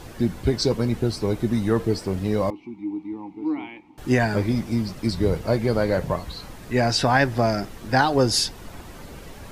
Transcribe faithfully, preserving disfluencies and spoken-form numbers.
dude picks up any pistol. It could be your pistol, and he'll shoot you with your own pistol. Right. Yeah. Like he, he's he's good. I give that guy props. Yeah. So I've uh, that was